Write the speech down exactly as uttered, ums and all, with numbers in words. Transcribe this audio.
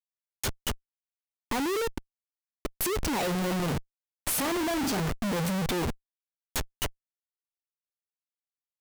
Aliyu Sita Enyomi Sani Manja da Vido